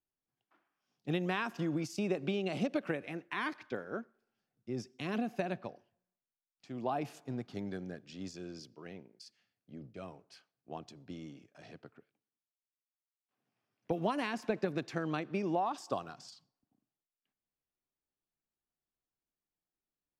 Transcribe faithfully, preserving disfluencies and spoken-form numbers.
And in Matthew, we see that being a hypocrite, an actor, is antithetical to life in the kingdom that Jesus brings. You don't want to be a hypocrite. But one aspect of the term might be lost on us.